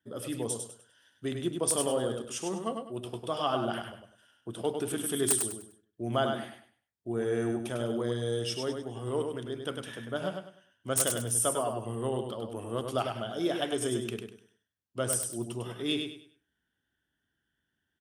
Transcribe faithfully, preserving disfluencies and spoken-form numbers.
يبقى في بصل، بتجيب بصلايه تبشرها وتحطها على اللحمه، وتحط فلفل اسود وملح وشويه بهارات من اللي انت بتحبها، مثلا السبع بهارات او بهارات لحمه، اي حاجه زي كده بس. وتروح ايه